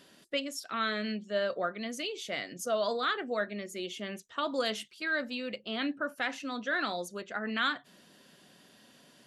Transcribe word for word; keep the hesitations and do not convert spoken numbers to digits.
based on the organization. So a lot of organizations publish peer-reviewed and professional journals, which are not